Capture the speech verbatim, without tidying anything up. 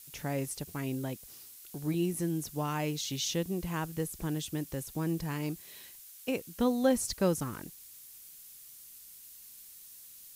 tries to find like reasons why she shouldn't have this punishment this one time. It, the list goes on.